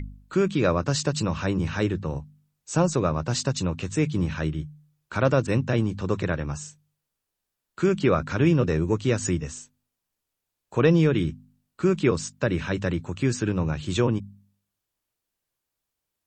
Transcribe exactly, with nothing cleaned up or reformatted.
空気が私たちの肺に入ると、酸素が私たちの血液に入り、体全体に届けられます。空気は軽いので動きやすいです。これにより、空気を吸ったり吐いたり呼吸するのが非常に